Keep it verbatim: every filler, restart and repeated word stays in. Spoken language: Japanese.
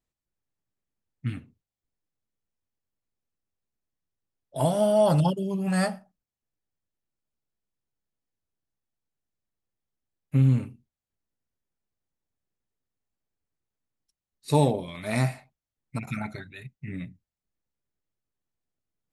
うん。ああ、なるほどね。うん。そうね。なかなかね。うん。